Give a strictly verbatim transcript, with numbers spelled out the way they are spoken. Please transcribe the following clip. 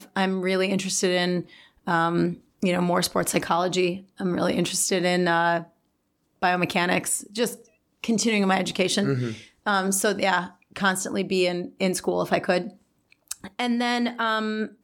I'm really interested in, um, you know, more sports psychology. I'm really interested in uh, biomechanics, just continuing my education. Mm-hmm. Um, so yeah, constantly be in, in school if I could. And then um,